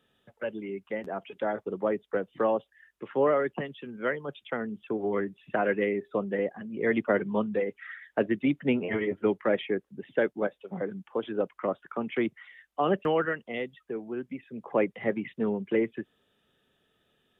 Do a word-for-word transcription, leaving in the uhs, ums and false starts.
readily again after dark with a widespread frost, before our attention very much turns towards Saturday, Sunday and the early part of Monday, as a deepening area of low pressure to the southwest of Ireland pushes up across the country. On its northern edge, there will be some quite heavy snow in places.